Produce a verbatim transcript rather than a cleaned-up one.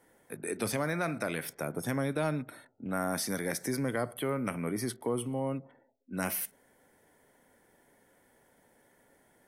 Το θέμα δεν ήταν τα λεφτά. Το θέμα ήταν να συνεργαστείς με κάποιον, να γνωρίσεις κόσμο, να